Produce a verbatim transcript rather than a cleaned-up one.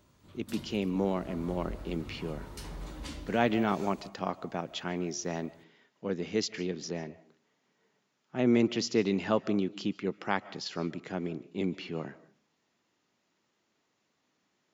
it became more and more impure. But I do not want to talk about Chinese Zen or the history of Zen. I am interested in helping you keep your practice from becoming impure.